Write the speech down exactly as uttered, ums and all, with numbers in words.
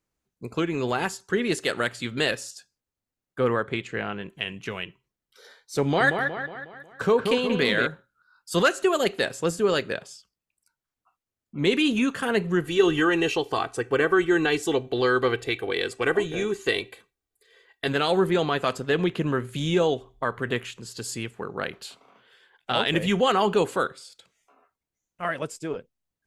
including the last previous Get Recs you've missed, go to our Patreon and, and join. So Mark, Mark, Mark, Mark Cocaine, Cocaine Bear. Bear. So let's do it like this. Let's do it like this. Maybe you kind of reveal your initial thoughts, like whatever your nice little blurb of a takeaway is, whatever okay. you think, and then I'll reveal my thoughts, and then we can reveal our predictions to see if we're right. Uh, okay. And if you want, I'll go first. All right, let's do it.